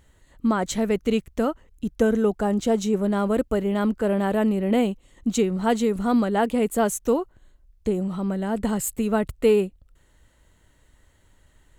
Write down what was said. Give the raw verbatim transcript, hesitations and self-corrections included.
माझ्या व्यतिरिक्त इतर लोकांच्या जीवनावर परिणाम करणारा निर्णय जेव्हा जेव्हा मला घ्यायचा असतो तेव्हा मला धास्ती वाटते.